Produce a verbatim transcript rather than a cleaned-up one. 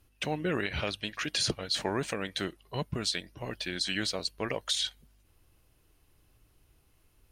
Thornberry has been criticized for referring to opposing parties' views as "bollocks".